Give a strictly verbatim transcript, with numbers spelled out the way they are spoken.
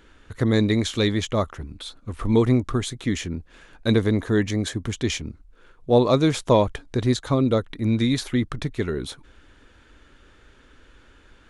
of commending slavish doctrines, of promoting persecution, and of encouraging superstition, while others thought that his conduct in these three particulars